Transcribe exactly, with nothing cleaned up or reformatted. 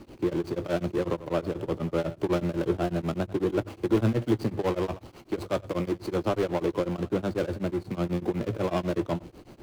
kielisiä tai ainakin eurooppalaisia tuotantoja tulee meille yhä enemmän näkyvillä. Ja kyllähän Netflixin puolella, jos katsoo niitä sitä sarjavalikoimaa, niin kyllähän siellä esimerkiksi noin niin kuin Etelä-Amerikan